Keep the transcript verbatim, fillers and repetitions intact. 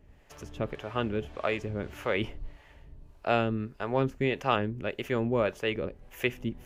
just chuck it to one hundred, but I usually have it three. Um, and one screen at a time. Like if you're on Word, say you got like fifty,